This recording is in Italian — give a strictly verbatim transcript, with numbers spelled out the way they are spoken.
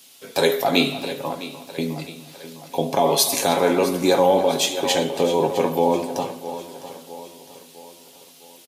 tre famiglie, no? Quindi compravo sti carrelloni di roba a cinquecento euro per volta.